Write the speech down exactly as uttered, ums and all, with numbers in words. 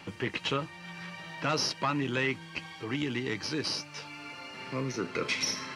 the picture, does Bunny Lake really exist? What was it, though?